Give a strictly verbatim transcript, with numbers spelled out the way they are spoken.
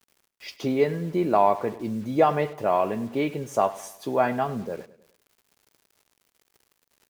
stehen die Lager im diametralen Gegensatz zueinander.